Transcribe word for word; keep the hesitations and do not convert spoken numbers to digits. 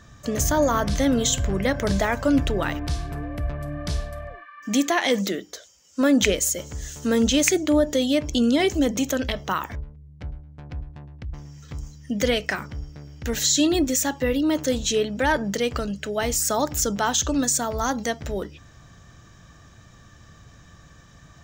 në sallatë dhe mish pule për darkën tuaj. Dita e dytë. Mëngjesi. Mëngjesi duhet të jetë i njëjtë me ditën e parë. Dreka. Përfshini disa perime të gjelbra drekën tuaj sot së bashku me sallatë dhe pulë.